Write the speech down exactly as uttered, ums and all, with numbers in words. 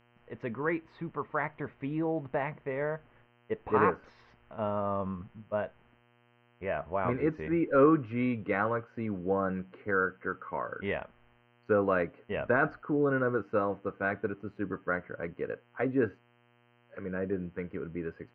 it's a great superfractor field back there. It pops. It um, but yeah, wow. I mean, it's the O G Galaxy One character card. Yeah. So like, yeah. that's cool in and of itself. The fact that it's a superfractor, I get it. I just, I mean, I didn't think it would be this expensive.